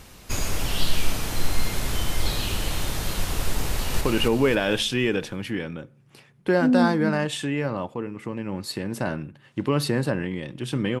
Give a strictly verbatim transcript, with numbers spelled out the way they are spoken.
或者说未来的失业的程序员们。对啊，大家原来嗯失业了，或者说那种闲散，也不能闲散人员，就是没有